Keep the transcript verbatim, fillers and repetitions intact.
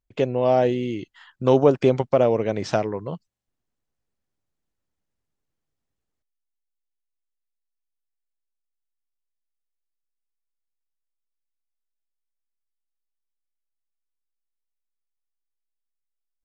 que no hay, no hubo el tiempo para organizarlo, ¿no?